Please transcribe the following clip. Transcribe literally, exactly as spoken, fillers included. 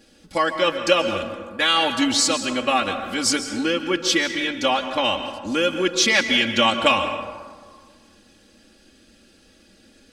Park of Dublin. Now do something about it. Visit live with champion dot com. live with champion dot com.